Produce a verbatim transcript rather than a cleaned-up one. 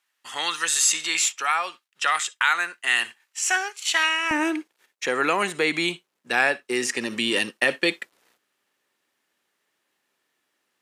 Mahomes versus C J Stroud, Josh Allen, and Sunshine. Trevor Lawrence, baby. That is going to be an epic